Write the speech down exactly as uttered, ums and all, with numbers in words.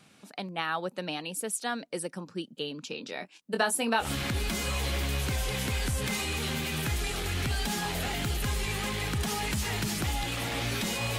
And now with the Manny system is a complete game changer. The best thing about